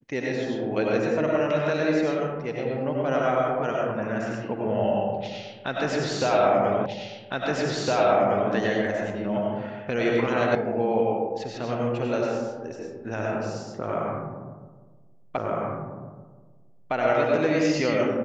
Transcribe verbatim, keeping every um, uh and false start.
tiene su, en vez de para poner la televisión, tiene uno para abajo para poner así como, antes se usaba, antes se usaba, ahorita ya casi no, pero yo por ejemplo pongo, se usaban mucho las, es- las, ah, ah, para ver la televisión,